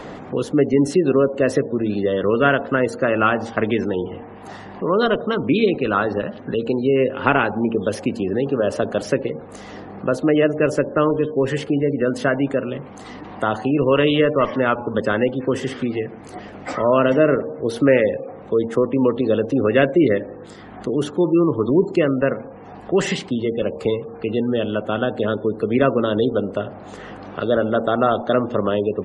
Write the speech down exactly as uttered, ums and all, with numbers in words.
उसमें जिनसी ज़रूरत कैसे पूरी की जाए। रोज़ा रखना इसका इलाज हरगिज़ नहीं है। रोज़ा रखना भी एक इलाज है, लेकिन ये हर आदमी के बस की चीज़ नहीं कि वह ऐसा कर सके। बस मैं यह कर सकता हूँ कि कोशिश कीजिए कि जल्द शादी कर लें। ताख़ीर हो रही है तो अपने आप को बचाने की कोशिश कीजिए, और अगर उसमें कोई छोटी मोटी गलती हो जाती है तो उसको भी उन हुदूद के अंदर कोशिश कीजिए कि रखें कि जिनमें अल्लाह ताला के यहाँ कोई कबीरा गुनाह नहीं बनता। अगर अल्लाह ताला करम फरमाएंगे तो